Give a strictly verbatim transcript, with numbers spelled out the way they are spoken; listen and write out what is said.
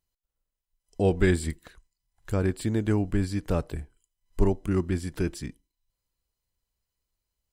Obezic, care ține de obezitate, proprii obezității.